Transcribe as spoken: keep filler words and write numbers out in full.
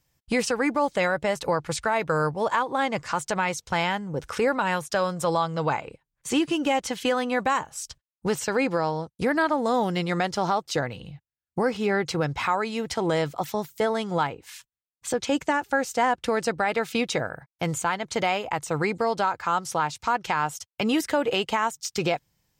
Your Cerebral therapist or prescriber will outline a customized plan with clear milestones along the way, so you can get to feeling your best. With Cerebral, you're not alone in your mental health journey. We're here to empower you to live a fulfilling life. So take that first step towards a brighter future and sign up today at Cerebral.com slash podcast and use code ACAST to get